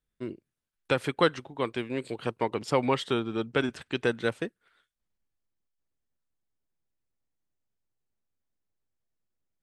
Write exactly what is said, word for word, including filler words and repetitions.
Mm. T'as fait quoi du coup quand t'es venu concrètement comme ça? Au moins, je te donne pas des trucs que t'as déjà fait.